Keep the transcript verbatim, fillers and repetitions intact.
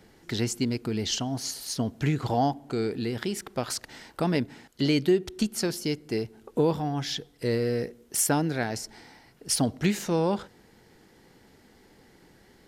J'estimais que les chances sont plus grandes que les risques parce que quand même, les deux petites sociétés, Orange et Sunrise, sont plus forts.